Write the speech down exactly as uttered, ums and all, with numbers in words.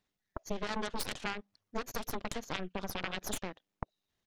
Sie werden doch nicht etwa: Setz dich zum Protestant, doch es war bereits zu spät.